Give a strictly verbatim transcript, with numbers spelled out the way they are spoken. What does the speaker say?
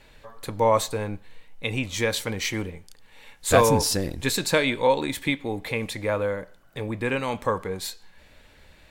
to Boston, and he just finished shooting. So that's insane. Just to tell you, all these people came together, and we did it on purpose.